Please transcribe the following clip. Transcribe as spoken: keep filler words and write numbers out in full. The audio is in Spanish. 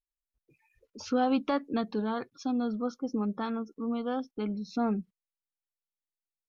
Su hábitat natural son los bosques montanos húmedos de Luzón.